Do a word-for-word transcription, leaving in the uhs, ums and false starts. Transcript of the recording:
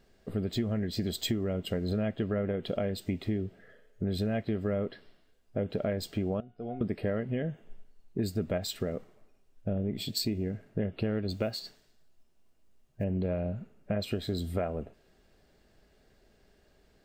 for the two hundred, see there's two routes, right? There's an active route out to I S P two, and there's an active route out to I S P one. The one with the caret here is the best route. Uh, I think you should see here. There, caret is best, and uh, asterisk is valid.